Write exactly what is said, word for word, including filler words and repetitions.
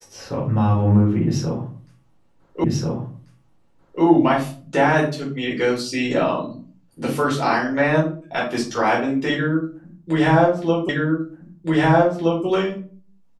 sort of Marvel movie you saw? You saw? Ooh, my f- dad took me to go see um the first Iron Man at this drive-in theater we have locally.